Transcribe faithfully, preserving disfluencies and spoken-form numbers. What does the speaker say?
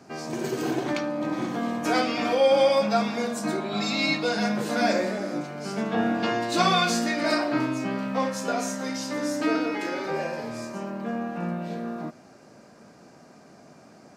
Dann nur damit du Liebe empfängst, durch die Nacht uns das Licht des Glückes.